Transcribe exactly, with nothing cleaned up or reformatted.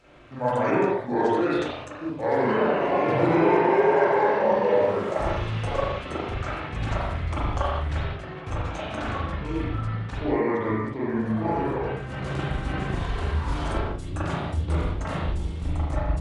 Mamayo, dos, tres.